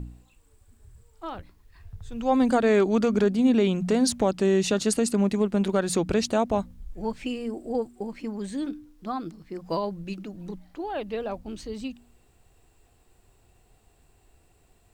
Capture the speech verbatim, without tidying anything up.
Are. Sunt oameni care udă grădinile intens, poate și acesta este motivul pentru care se oprește apa? O fi, o, o fi uzând, Doamne, o fi cu o butoaie de alea, cum se zice.